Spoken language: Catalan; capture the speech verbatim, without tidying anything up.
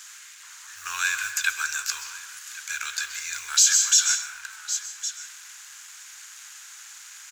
No era treballador, però tenia la seva sang.